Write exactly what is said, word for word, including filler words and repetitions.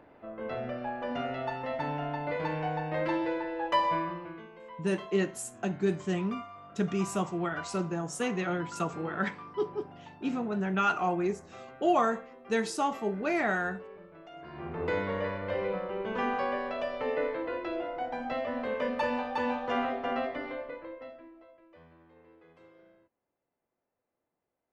that it's a good thing to be self-aware. So they'll say they're self-aware, even when they're not always, or they're self-aware